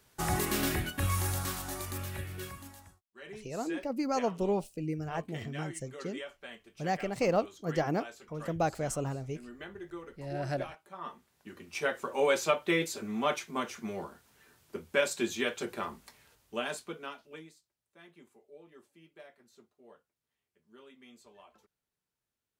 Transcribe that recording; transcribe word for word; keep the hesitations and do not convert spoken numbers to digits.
أخيرا كان في بعض الظروف اللي منعتنا احنا ما نسجل، ولكن أخيرا رجعنا. ويلكم باك فيصل، أهلا فيك. يا هلا. You can check for O S updates and much much more. The best is yet to come. Last but not least, thank you for all your feedback and support. It really means a lot to me.